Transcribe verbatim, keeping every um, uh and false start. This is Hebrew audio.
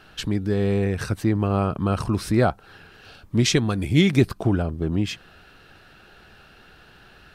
השמיד חצי מה, מהאוכלוסייה. מי שמנהיג את כולם ומי ש...